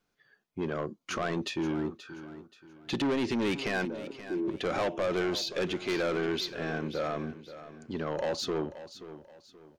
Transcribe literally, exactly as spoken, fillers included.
you know, trying to to do anything that he can to, to help others, educate others, and um, you know, also